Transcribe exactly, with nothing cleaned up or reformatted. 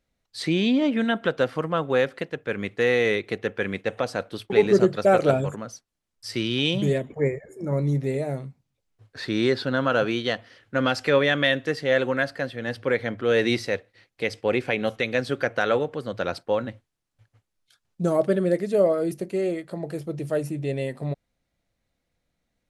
Sí, hay una plataforma web que te permite, que te permite pasar tus ¿Cómo playlists a otras conectarlas? plataformas. Sí, Vea, pues, no, ni idea. sí, es una maravilla. No más que obviamente si hay algunas canciones, por ejemplo, de Deezer, que Spotify no tenga en su catálogo, pues no te las pone. No, pero mira que yo he visto que como que Spotify sí tiene como